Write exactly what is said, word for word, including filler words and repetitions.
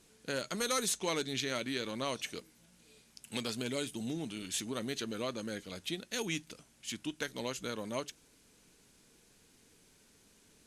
É, a melhor escola de engenharia aeronáutica, uma das melhores do mundo, e seguramente a melhor da América Latina, é o I T A, Instituto Tecnológico da Aeronáutica.